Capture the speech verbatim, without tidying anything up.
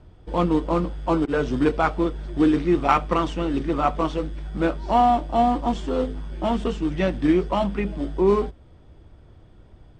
On, on, on ne les oublie pas que oui, l'église va prendre soin, l'église va prendre soin, mais on, on, on, se, on se souvient d'eux, on prie pour eux.